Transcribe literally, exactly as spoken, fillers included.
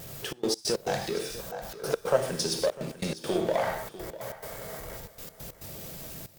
Tool is still active. The Preferences button in the toolbar.